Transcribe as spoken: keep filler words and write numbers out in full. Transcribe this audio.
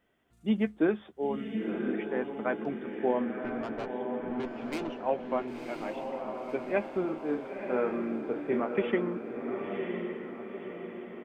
Die gibt es und sie stellt drei Punkte vor, mit denen man das mit wenig Aufwand erreichen kann. Das erste ist ähm, das Thema Phishing.